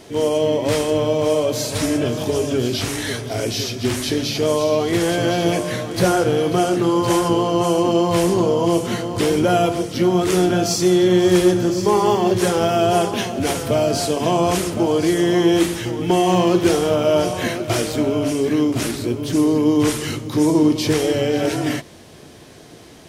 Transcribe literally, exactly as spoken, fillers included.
با آستین خودش عشق چشای تر منو به لب جون رسید مادر، نفس هم برید مادر، از اون روز تو کوچه